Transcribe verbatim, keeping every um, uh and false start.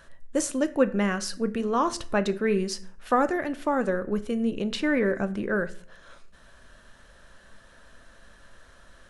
This liquid mass would be lost by degrees farther and farther within the interior of the Earth.